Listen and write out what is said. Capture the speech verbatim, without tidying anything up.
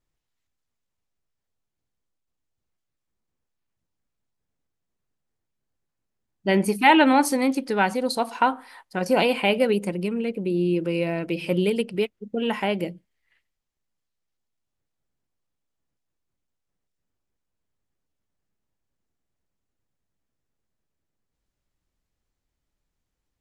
ده انت فعلا وانس ان انت بتبعتي له صفحه، بتبعتي له اي حاجه بيترجم لك، بي بي بيحل لك، بيعمل كل حاجه.